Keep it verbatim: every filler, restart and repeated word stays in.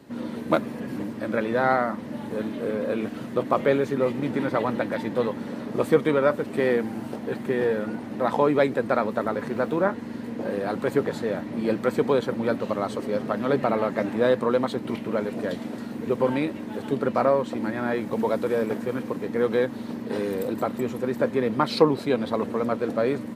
Bueno, en realidad el, el, los papeles y los mítines aguantan casi todo. Lo cierto y verdad es que, es que Rajoy va a intentar agotar la legislatura eh, al precio que sea, y el precio puede ser muy alto para la sociedad española y para la cantidad de problemas estructurales que hay. Yo por mí estoy preparado si mañana hay convocatoria de elecciones, porque creo que eh, el Partido Socialista tiene más soluciones a los problemas del país